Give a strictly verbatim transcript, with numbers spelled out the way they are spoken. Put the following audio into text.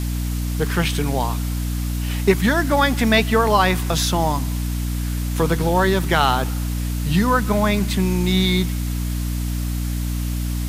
the Christian walk. If you're going to make your life a song for the glory of God, you are going to need